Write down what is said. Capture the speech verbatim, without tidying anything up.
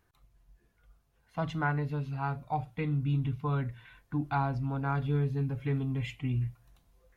Such managers have often been referred to as "monagers" in the film industry.